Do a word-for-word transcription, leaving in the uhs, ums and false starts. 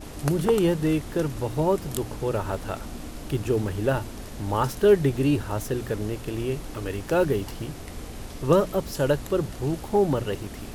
मुझे यह देखकर बहुत दुख हो रहा था कि जो महिला मास्टर डिग्री हासिल करने के लिए अमेरिका गई थी, वह अब सड़क पर भूखों मर रही थी।